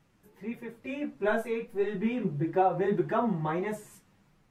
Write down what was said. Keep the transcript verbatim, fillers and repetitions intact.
three fifty plus eight will be become will become minus